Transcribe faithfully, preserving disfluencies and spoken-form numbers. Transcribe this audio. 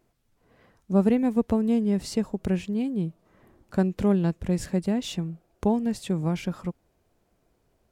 Во время выполнения всех упражнений контроль над происходящим полностью в ваших руках.